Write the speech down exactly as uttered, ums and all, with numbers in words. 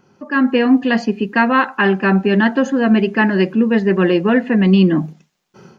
El equipo campeón clasificaba al Campeonato Sudamericano de Clubes de Voleibol Femenino.